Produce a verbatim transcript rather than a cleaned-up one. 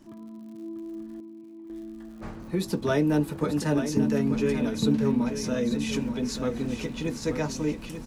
Who's to blame then for putting tenants in danger? You know, some people might say that she shouldn't have been smoking in the kitchen if there's a gas leak.